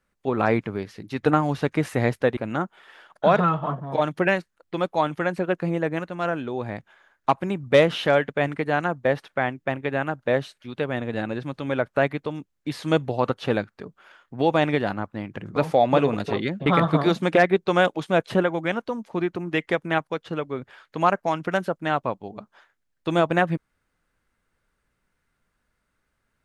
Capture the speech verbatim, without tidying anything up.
Polite way से, जितना हो सके सहज तरीका करना। और हाँ हाँ हाँ। कॉन्फिडेंस, तुम्हें कॉन्फिडेंस अगर कहीं लगे ना तुम्हारा लो है, अपनी बेस्ट शर्ट पहन के जाना, बेस्ट पैंट पहन के जाना, बेस्ट जूते पहन के जाना, जिसमें तुम्हें लगता है कि तुम इसमें बहुत अच्छे लगते हो, वो पहन के जाना अपने इंटरव्यू। मतलब ओके फॉर्मल होना चाहिए, ओके। ठीक है, हाँ हाँ। क्योंकि उसमें क्या है कि तुम्हें उसमें अच्छे लगोगे ना, तुम खुद ही तुम देख के अपने आप को अच्छे लगोगे, तुम्हारा कॉन्फिडेंस अपने आप अप होगा, तुम्हें अपने आप